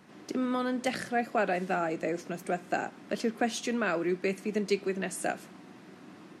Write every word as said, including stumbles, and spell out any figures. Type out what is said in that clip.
Dim ond yn dechrau chwarae'n dda iddo wythnos diwetha, felly'r cwestiwn mawr yw beth fydd yn digwydd nesaf.